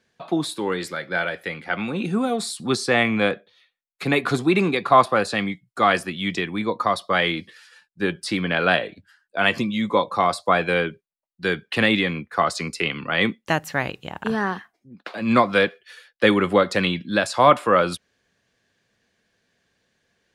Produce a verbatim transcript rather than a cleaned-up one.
Couple stories like that, I think, haven't we? Who else was saying that Connect? Because we didn't get cast by the same guys that you did. We got cast by the team in L A, and I think you got cast by the the Canadian casting team, right? That's right. Yeah. Yeah. And not that they would have worked any less hard for us.